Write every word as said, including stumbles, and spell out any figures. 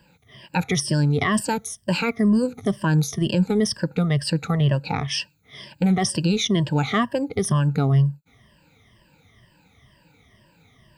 After stealing the assets, the hacker moved the funds to the infamous CryptoMixer Tornado Cash. An investigation into what happened is ongoing.